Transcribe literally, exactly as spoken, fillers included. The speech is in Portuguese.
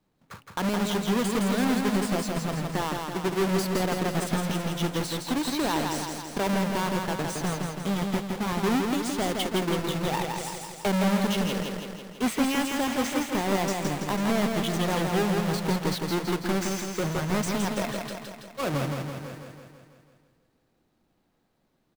Há menos de duas semanas do recesso parlamentar, o governo espera a aprovação de medidas cruciais para aumentar a arrecadação em até quarenta e sete bilhões de reais. É muito dinheiro. E sem essa receita extra, a meta de zerar o rombo nas contas públicas permanece em aberto. Oi, mano.